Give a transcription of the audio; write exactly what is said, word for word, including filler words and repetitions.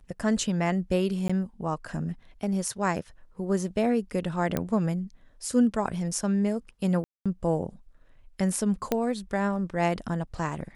The countryman bade him welcome, and his wife, who was a very good-hearted woman, soon brought him some milk in a wooden bowl, and some coarse brown bread on a platter.